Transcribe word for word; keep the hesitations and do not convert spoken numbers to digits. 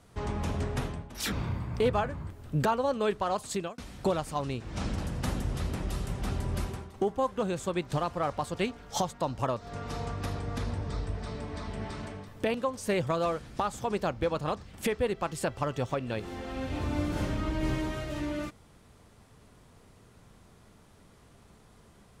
এইবাৰ গালোৱা নৈৰ পাৰত চীনৰ কলা চাউনি উপগ্ৰহীয় ছবিত ধৰা পৰাৰ পাছতেই সষ্টম ভাৰত পেংগং চে হ্ৰদৰ পাঁচশ মিটাৰ ব্যৱধানত ফেপেৰি পাতিছে ভাৰতীয় সৈন্যই